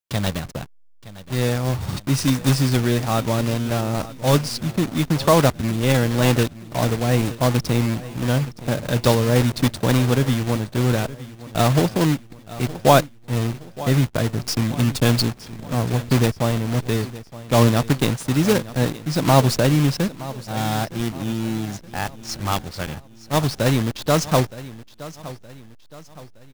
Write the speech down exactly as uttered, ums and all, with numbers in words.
Can they bounce back? Can they bounce yeah, well, this is this is a really hard one, and uh, odds you can you can throw it up in the air and land it either way. Either team, you know, a dollar eighty, two twenty, whatever you want to do it at. Uh, Hawthorn are quite uh, heavy favourites in, in terms of uh, what who they're playing and what they're going up against. It is it uh, is it Marvel Stadium? You said uh, it is at Marvel Stadium. Marvel Stadium, which does help. Which does help. Which does help.